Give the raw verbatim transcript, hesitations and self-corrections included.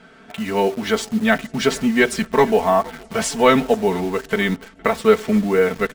úžasný, nějaký úžasný věci pro Boha ve svém oboru, ve kterým pracuje, funguje, ve